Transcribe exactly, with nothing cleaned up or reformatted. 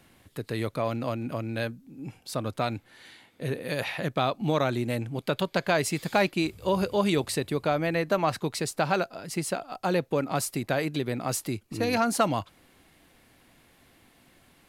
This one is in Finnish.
että joka on, on, on sanotaan epämoraalinen, mutta totta kai siitä kaikki ohjukset, joka menee Damaskuksesta siis Aleppoon asti tai Idlibin asti, se on mm. ihan sama.